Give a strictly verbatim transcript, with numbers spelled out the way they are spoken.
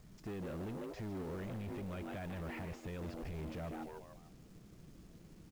Did a link to or anything like that never had a sales page up?